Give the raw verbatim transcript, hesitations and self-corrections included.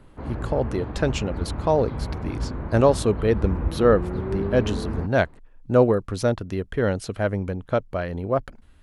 He called the attention of his colleagues to these, and also bade them observe that the edges of the neck nowhere presented the appearance of having been cut by any weapon.